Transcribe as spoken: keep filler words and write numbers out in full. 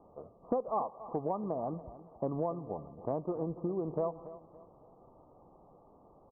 set up for one man and one woman to enter into until